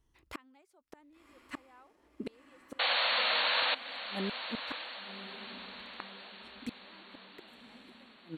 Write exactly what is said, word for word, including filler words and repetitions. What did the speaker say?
थांनाय सप्तानि जोबथायाव बे रेस्टुरेन्टआव